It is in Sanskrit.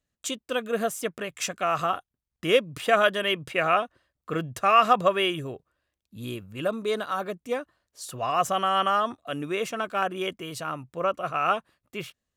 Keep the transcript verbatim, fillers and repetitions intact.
चित्रगृहस्य प्रेक्षकाः तेभ्यः जनेभ्यः क्रुद्धाः भवेयुः ये विलम्बेन आगत्य स्वासनानाम् अन्वेषणकार्ये तेषां पुरतः तिष्ठन्ति।